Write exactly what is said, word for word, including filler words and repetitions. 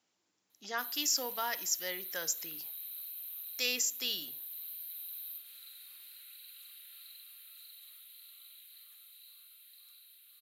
Yaki soba is very thirsty. Tasty.